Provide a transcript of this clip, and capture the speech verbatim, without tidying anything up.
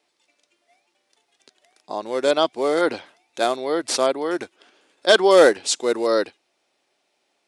Onward and upward. Downward, sideward. Edward, Squidward.